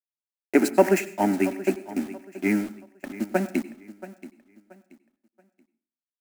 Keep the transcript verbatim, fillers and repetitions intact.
It was published on the eighteenth of June twenty twenty.